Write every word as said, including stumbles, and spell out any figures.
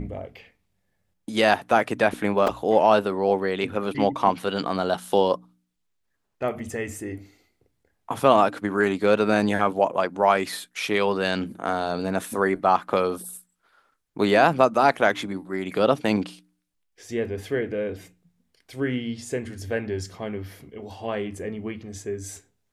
back. Yeah, that could definitely work. Or either or, really. Whoever's more confident on the left foot. That'd be tasty. I feel like that could be really good. And then you have what, like Rice, Shielding, um, and then a three back of. Well, yeah, that that could actually be really good, I think. So yeah, the three the three central defenders kind of it will hide any weaknesses